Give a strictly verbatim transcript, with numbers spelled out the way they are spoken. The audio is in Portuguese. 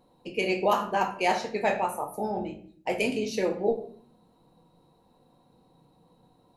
e querer guardar porque acha que vai passar fome, aí tem que encher o bucho.